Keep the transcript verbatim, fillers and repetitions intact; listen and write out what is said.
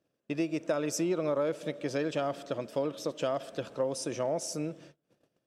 Die Digitalisierung eröffnet gesellschaftlich und volkswirtschaftlich große Chancen.